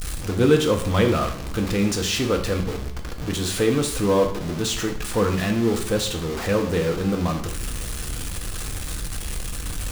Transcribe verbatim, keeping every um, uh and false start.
The village of Mailar contains a Shiva temple, which is famous throughout the district for an annual festival held there in the month of